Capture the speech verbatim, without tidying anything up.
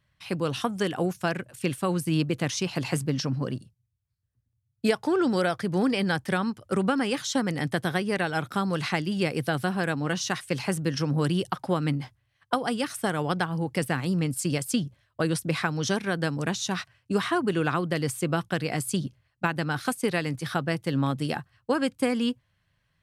صاحب الحظ الأوفر في الفوز بترشيح الحزب الجمهوري. يقول مراقبون إن ترامب ربما يخشى من أن تتغير الأرقام الحالية إذا ظهر مرشح في الحزب الجمهوري أقوى منه، أو أن يخسر وضعه كزعيم سياسي ويصبح مجرد مرشح يحاول العودة للسباق الرئاسي بعدما خسر الانتخابات الماضية، وبالتالي